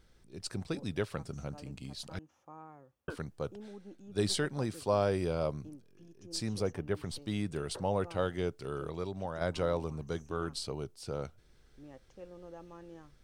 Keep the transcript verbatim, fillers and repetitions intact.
It's completely different than hunting geese. Different, but they certainly fly, um, it seems like a different speed. They're a smaller target. They're a little more agile than the big birds, so it's... Uh,